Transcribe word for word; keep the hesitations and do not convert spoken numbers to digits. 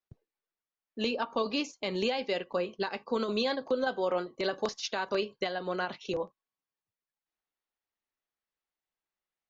Li apogis en liaj verkoj la ekonomian kunlaboron de la post-ŝtatoj de la monarĥio.